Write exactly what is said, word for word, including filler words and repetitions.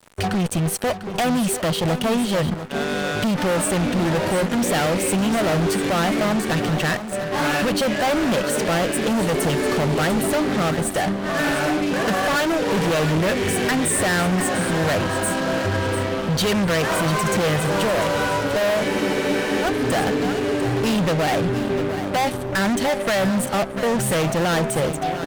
greetings for any special occasion. People simply record themselves singing along to Fire Farm's backing tracks, which are then mixed by its innovative Combine Song Harvester. The final video looks and sounds great. Jim breaks into tears of joy, or wonder. Either way, Beth and her friends are also delighted.